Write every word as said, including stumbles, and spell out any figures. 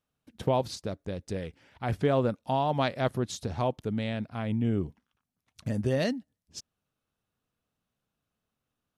twelfth step that day. I failed in all my efforts to help the man I knew. And then